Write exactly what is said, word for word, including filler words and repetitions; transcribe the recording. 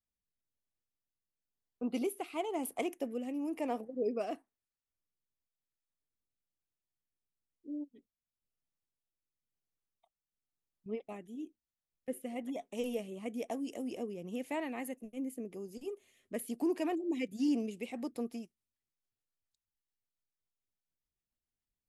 كنت لسه حالا هسألك، طب والهاني مون كان اخباره ايه بقى؟ مم. وبعديه، بس هاديه، هي هي هاديه قوي قوي قوي، يعني هي فعلا عايزه اتنين لسه متجوزين، بس يكونوا كمان هم هاديين، مش بيحبوا التنطيط.